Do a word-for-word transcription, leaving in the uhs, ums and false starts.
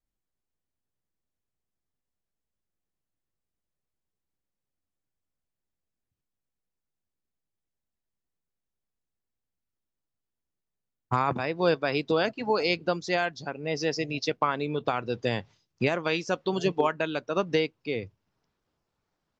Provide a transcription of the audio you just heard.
हाँ भाई, वो वही तो है कि वो एकदम से यार झरने से ऐसे नीचे पानी में उतार देते हैं। यार वही सब तो मुझे बहुत डर लगता था देख के।